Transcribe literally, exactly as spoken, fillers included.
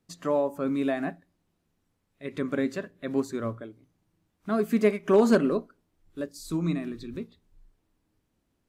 draw Fermi line at a temperature above zero Kelvin. Now if we take a closer look, let's zoom in a little bit.